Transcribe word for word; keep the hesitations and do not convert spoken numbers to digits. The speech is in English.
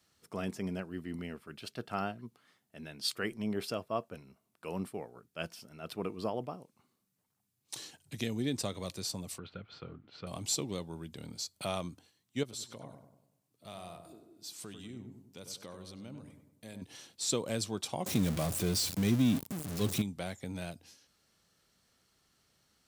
glancing in that rearview mirror for just a time and then straightening yourself up and going forward. That's and that's what it was all about. Again, we didn't talk about this on the first episode, so I'm so glad we're redoing this. Um, you have a scar. Uh, for you, that scar is a memory. And so as we're talking about this, maybe looking back in that